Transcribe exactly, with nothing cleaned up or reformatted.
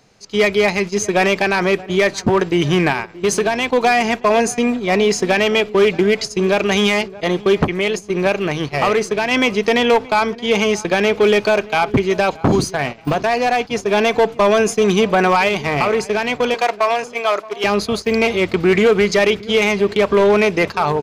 किया गया है, जिस गाने का नाम है पिया छोड़ दी ही ना। इस गाने को गाए हैं पवन सिंह, यानी इस गाने में कोई ड्यूट सिंगर नहीं है, यानी कोई फीमेल सिंगर नहीं है। और इस गाने में जितने लोग काम किए हैं इस गाने को लेकर काफी ज्यादा खुश हैं। बताया जा रहा है कि इस गाने को पवन सिंह ही बनवाए हैं और इस गाने को लेकर पवन सिंह और प्रियांशु सिंह ने एक वीडियो भी जारी किए हैं जो कि आप लोगों ने देखा होगा।